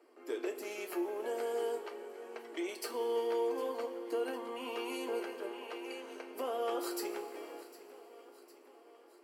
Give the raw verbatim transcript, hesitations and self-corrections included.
دل دیوونه بی تو داره میمیره وقتی